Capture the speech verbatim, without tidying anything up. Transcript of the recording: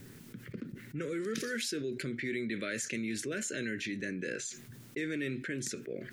No irreversible computing device can use less energy than this, even in principle.